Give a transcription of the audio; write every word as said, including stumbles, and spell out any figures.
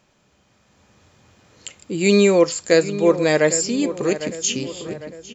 юниорская сборная россии против чехии